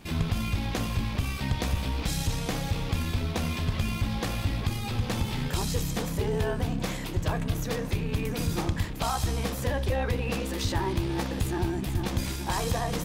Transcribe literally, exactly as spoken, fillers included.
Conscious fulfilling, the darkness revealing, false and insecurities are shining like the sun. Eyes are